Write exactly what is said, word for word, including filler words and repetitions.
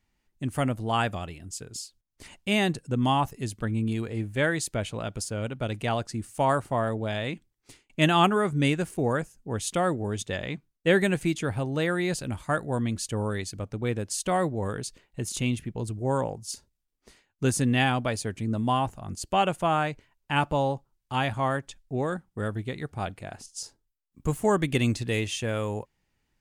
in front of live audiences. And The Moth is bringing you a very special episode about a galaxy far, far away. In honor of May the fourth, or Star Wars Day, they're going to feature hilarious and heartwarming stories about the way that Star Wars has changed people's worlds. Listen now by searching The Moth on Spotify, Apple, iHeart, or wherever you get your podcasts. Before beginning today's show,